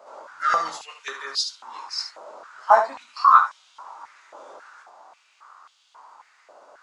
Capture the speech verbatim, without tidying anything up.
knows what it is to be. Why did you cry?